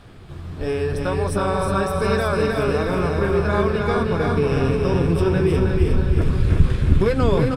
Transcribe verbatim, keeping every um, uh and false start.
Eh, estamos a la espera de que hagan la prueba hidráulica para que todo funcione bien. Bueno.